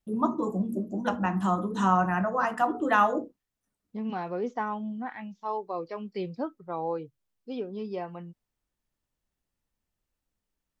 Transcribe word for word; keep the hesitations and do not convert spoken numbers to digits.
tôi mất tôi cũng cũng cũng lập bàn thờ tôi thờ nè, đâu có ai cấm tôi đâu. Nhưng mà bởi sao không? Nó ăn sâu vào trong tiềm thức rồi. Ví dụ như giờ mình